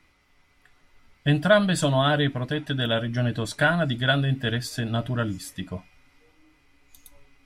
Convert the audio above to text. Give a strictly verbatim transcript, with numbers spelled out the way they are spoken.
Entrambe sono aree protette della regione toscana di grande interesse naturalistico.